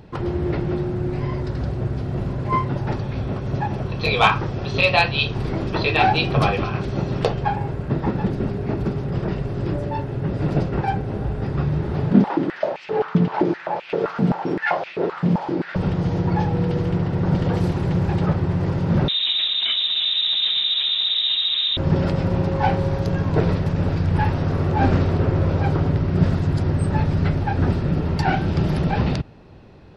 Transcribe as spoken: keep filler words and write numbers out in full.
次は伊勢谷伊勢谷に停まります。